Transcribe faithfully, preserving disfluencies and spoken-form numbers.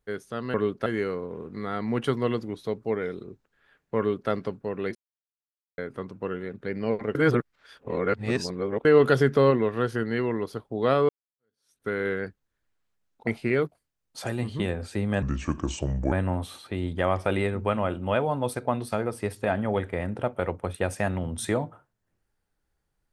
está medio, nada, muchos no les gustó por el, por el- tanto por la eh, tanto por el gameplay. No recuerdo. Ahora, pues, Es, bueno, los- digo, casi todos los Resident Evil los he jugado. Este, Silent Hill. Silent Ujú. Hill, sí, me han dicho que son buenos y ya va a salir, bueno, el nuevo, no sé cuándo salga, si este año o el que entra, pero pues ya se anunció